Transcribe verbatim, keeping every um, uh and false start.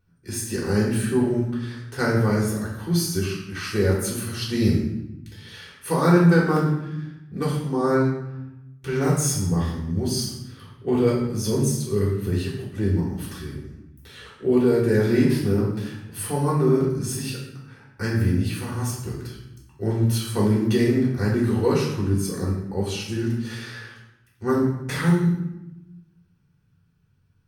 ist die Einführung teilweise akustisch schwer zu verstehen. Vor allem, wenn man nochmal Platz machen muss oder sonst irgendwelche Probleme auftreten. Oder der Redner vorne sich ein wenig verhaspelt und von den Gängen eine Geräuschkulisse an, aufspielt. Man kann